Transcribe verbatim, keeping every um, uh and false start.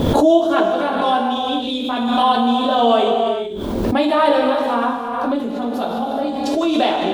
คู่ขัดประกันตอนนี้รีฟันตอนนี้เลยไม่ได้เลยนะคะทำไมถึงทำสัตว์ชอบได้ช่วยแบบนี้